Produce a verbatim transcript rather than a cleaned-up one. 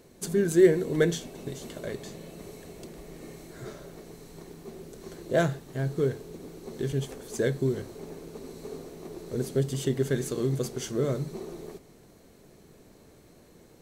Zu viel Seelen und Menschlichkeit. Ja, ja, cool. Definitiv sehr cool. Und jetzt möchte ich hier gefälligst auch irgendwas beschwören.